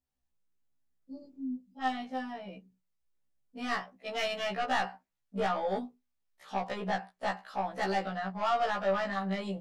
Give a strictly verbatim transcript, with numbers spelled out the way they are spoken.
อืมใช่ใช่เนี่ยยังไงยังไงก็แบบเดี๋ยวขอไปแบบจัดของจัดอะไรก่อนนะเพราะว่าเวลาไปว่ายน้ำเนี่ยหญิง